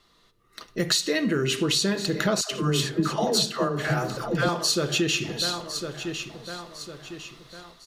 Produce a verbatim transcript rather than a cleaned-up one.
Extenders were sent to customers who called StarPath about such issues.